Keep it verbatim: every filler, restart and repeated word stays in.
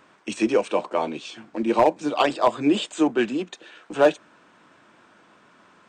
Ich sehe die oft auch gar nicht. Und die Raupen sind eigentlich auch nicht so beliebt. Und vielleicht